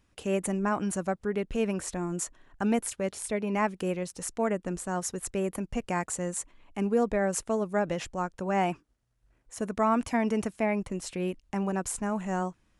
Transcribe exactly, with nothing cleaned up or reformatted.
cascades and mountains of uprooted paving stones, amidst which sturdy navigators disported themselves with spades and pickaxes, and wheelbarrows full of rubbish blocked the way. So the brougham turned into Farrington Street and went up Snow Hill,